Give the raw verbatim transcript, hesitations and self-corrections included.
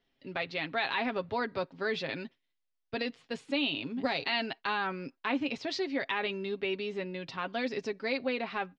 and by Jan Brett. I have a board book version, but it's the same. Right. And um, I think, especially if you're adding new babies and new toddlers, it's a great way to have